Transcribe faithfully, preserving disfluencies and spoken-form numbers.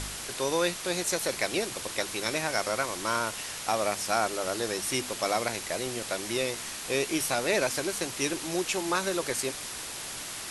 Todo esto es ese acercamiento, porque al final es agarrar a mamá, abrazarla, darle besitos, palabras de cariño también, eh, y saber hacerle sentir mucho más de lo que siempre